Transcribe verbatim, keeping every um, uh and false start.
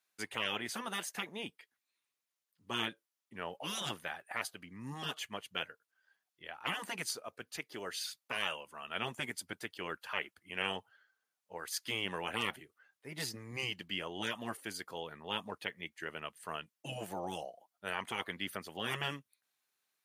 physicality. Some of that's technique. But, you know, all of that has to be much, much better. Yeah, I don't think it's a particular style of run. I don't think it's a particular type, you know, or scheme or what have you. They just need to be a lot more physical and a lot more technique driven up front overall. And I'm talking defensive linemen,